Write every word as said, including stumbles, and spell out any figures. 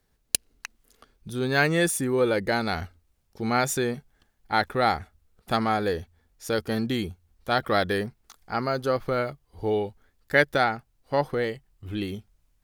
Dunyanye siwo le Ghana, Kumasi, Accra, Tamale, Sekondi, Takoradi, Amedzroƒe, Ho, Keta, Xɔxɔe, Ʋli.